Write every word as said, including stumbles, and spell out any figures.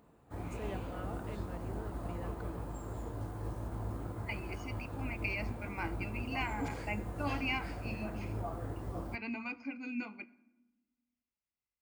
Se llamaba el marido de Frida Kahlo. Ay, ese tipo me caía súper mal. Yo vi la, la historia y... pero no me acuerdo el nombre.